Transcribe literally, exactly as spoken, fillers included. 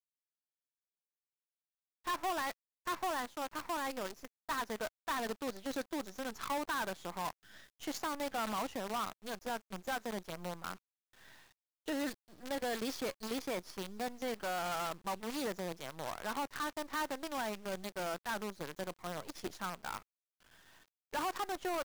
他后来他后来说，他后来有一次大这个大了个肚子，就是肚子真的超大的时候，去上那个毛血旺，你有知道你知道这个节目吗？就是那个李雪李雪琴跟这个毛不易的这个节目，然后他跟他的另外一个那个大肚子的这个朋友一起上的，然后他们就